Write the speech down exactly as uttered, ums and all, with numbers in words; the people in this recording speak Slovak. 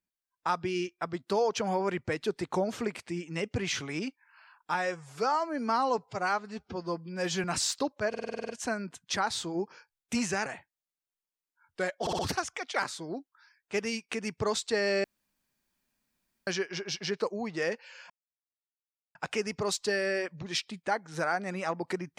aby, aby to, o čom hovorí Peťo, tie konflikty neprišli a je veľmi málo pravdepodobné, že na sto percent času ty zare. To je otázka času, kedy, kedy proste že, že, že to ujde a kedy proste budeš ty tak zranený, alebo kedy